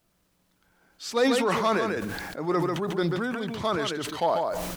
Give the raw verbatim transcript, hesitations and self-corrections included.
Slaves were hunted and would have been brutally punished if caught.